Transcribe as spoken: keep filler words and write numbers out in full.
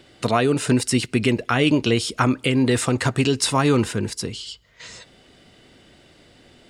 dreiundfünfzig beginnt eigentlich am Ende von Kapitel zweiundfünfzig.